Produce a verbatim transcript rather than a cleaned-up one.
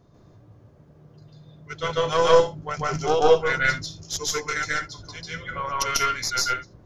We don't know when the war will end, so we can continue on our journey, said